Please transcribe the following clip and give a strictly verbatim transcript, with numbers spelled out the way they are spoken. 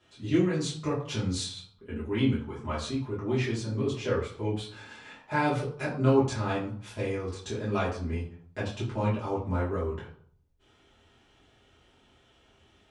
Your instructions, in agreement with my secret wishes and most cherished hopes, have at no time failed to enlighten me and to point out my road.